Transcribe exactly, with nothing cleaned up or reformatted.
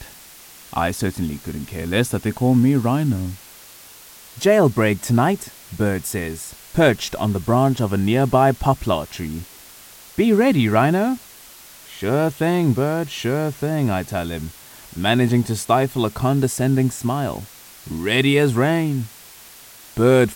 I certainly couldn't care less that they call me Rhino. Jailbreak tonight, Bird says, perched on the branch of a nearby poplar tree. Be ready, Rhino. Sure thing, Bird, sure thing, I tell him, managing to stifle a condescending smile. Ready as rain. Bird